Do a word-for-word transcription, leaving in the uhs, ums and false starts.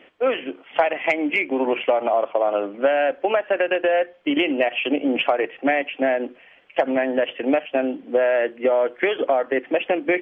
öz fərhəngi quruluşlarına arxalanır və bu məsələdə də dilin nəşrini inkar etməklə, kəmrənləşdirməklə və ya göz ardı etməklə böyük